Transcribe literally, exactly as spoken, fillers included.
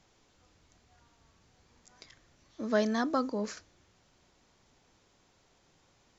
война богов